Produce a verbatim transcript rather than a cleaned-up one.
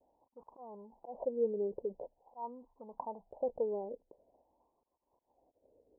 The sun, thus illuminated, stands in a kind of purple light.